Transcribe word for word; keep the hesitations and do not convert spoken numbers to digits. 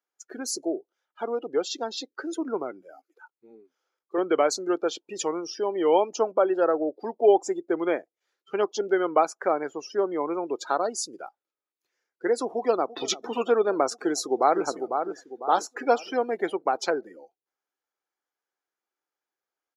마스크를 쓰고 하루에도 몇 시간씩 큰 소리로 말을 해야 합니다. 음. 그런데 말씀드렸다시피 저는 수염이 엄청 빨리 자라고 굵고 억세기 때문에 저녁쯤 되면 마스크 안에서 수염이 어느 정도 자라 있습니다. 그래서 혹여나 부직포 소재로 된 마스크를 쓰고 말을 하면 마스크가 수염에 계속 마찰되어